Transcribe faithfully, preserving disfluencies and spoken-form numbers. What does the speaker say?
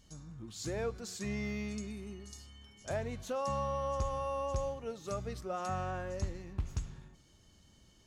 who sailed the seas, and he told us of his life.